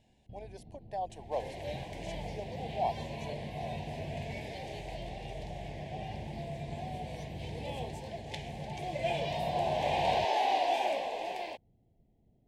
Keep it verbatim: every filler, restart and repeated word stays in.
When it is put down to roast, there should be a little water.